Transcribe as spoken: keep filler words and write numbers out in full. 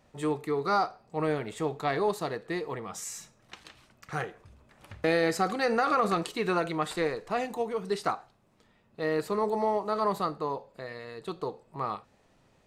状況がこのように紹介をされております。はい。えー、昨年長野さん来ていただきまして大変好評でした。えー、その後も長野さんと、えー、ちょっとまあ